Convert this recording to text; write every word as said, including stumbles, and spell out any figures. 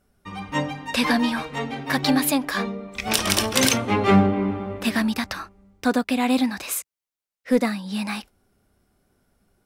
手紙を書きませんか？手紙だと届けられるのです。普段言えない